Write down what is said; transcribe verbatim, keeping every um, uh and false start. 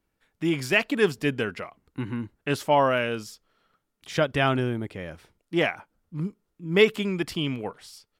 The executives did their job mm-hmm. as far as... Shut down Ilya Mikheyev. Yeah. M- making the team worse.